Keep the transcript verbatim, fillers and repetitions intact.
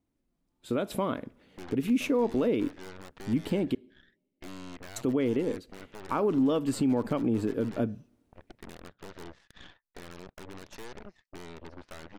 So that's fine. But if you show up late, you can't get... It's the way it is. I would love to see more companies... A, a,